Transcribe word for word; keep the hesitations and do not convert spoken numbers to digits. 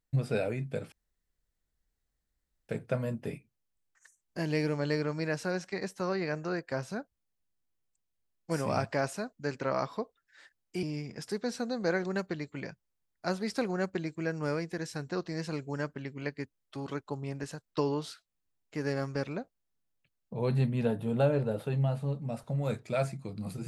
José David, perfectamente. Me alegro, me alegro. Mira, ¿sabes qué? He estado llegando de casa, bueno, a Sí. casa del trabajo, y estoy pensando en ver alguna película. ¿Has visto alguna película nueva interesante o tienes alguna película que tú recomiendes a todos que deban verla? Oye, mira, yo la verdad soy más, o- más como de clásicos. No sé